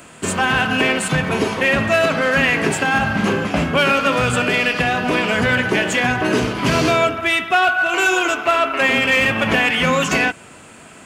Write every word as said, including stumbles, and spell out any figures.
Sliding and slipping, if the wreck could stop. Well, there wasn't any doubt when I heard it catch out. Come on, beep-bop, a-loo-la-bop, ain't it but daddy yours, yeah.